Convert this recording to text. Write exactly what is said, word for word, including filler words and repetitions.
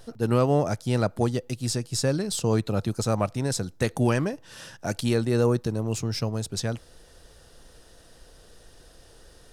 De nuevo, aquí en la Polla equis equis ele, soy Tonatiuh Quesada Martínez, el T Q M. Aquí el día de hoy tenemos un show muy especial.